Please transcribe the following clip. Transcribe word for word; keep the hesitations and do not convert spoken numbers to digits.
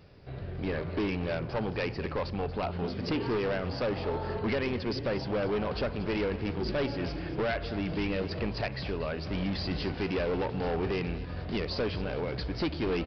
you know, being um, promulgated across more platforms, particularly around social. We're getting into a space where we're not chucking video in people's faces, we're actually being able to contextualize the usage of video a lot more within, you know, social networks particularly.